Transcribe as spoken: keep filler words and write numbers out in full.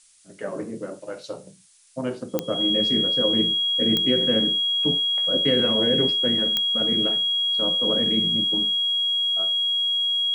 mikä oli hirveän monessa, monessa tota, niin esillä. Se oli eri tieteen, tieteen edustajien välillä, saattoi olla eri niin kuin,